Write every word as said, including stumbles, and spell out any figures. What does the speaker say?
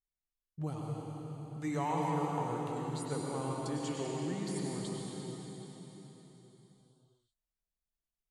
Well, the author argues that while digital resources